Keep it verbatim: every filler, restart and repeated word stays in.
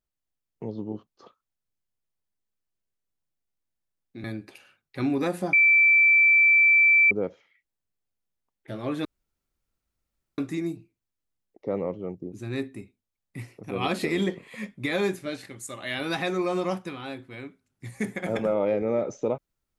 مظبوط. الانتر كان مدافع. مدافع. كان ارجنتيني. كان ارجنتيني. زانيتي. معرفش ايه اللي جامد فشخ بصراحه، يعني انا حلو ان انا رحت معاك، فاهم. انا يعني انا الصراحه